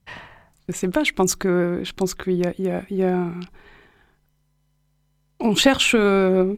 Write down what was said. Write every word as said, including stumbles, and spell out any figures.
Je sais pas, je pense que je pense qu'il y a, il y a, il y a... On cherche... Euh...